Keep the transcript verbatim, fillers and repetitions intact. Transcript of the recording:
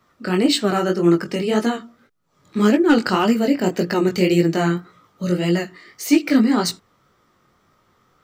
கணேஷ் வராதது உனக்கு தெரியாதா? மறுநாள் காலை வரை காத்திருக்காம தேடி இருந்தா ஒருவேளை சீக்கிரமே